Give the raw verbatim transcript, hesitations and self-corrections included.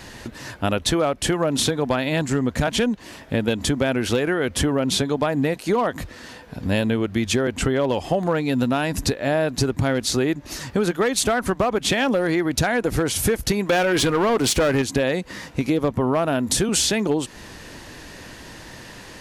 On a two-out, two-run single by Andrew McCutchen, and then two batters later, a two-run single by Nick York. And then it would be Jared Triolo homering in the ninth to add to the Pirates' lead. It was a great start for Bubba Chandler. He retired the first fifteen batters in a row to start his day. He gave up a run on two singles.